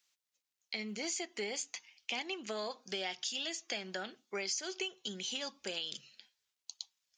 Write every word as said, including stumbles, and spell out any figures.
Endocyst can involve the Achilles tendon, resulting in heel pain.